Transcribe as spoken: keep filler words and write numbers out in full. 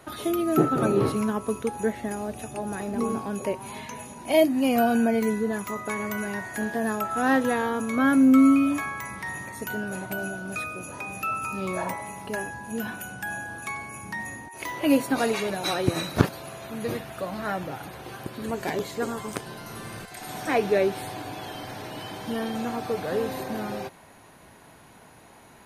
Actually, kami kakagising. Nakapag-toothbrush na ako, tsaka umain ako ng onte. And ngayon, maliligo na ako para mamaya punta na ako kala mami. Kasi ito naman ako mamamas ko ngayon. Kaya, yeah. Hey guys, nakaligo na ako. Ayan. Ang damit ko, ang haba. Mag-ayos lang ako. Hi guys. Yan, nakapag-ayos na.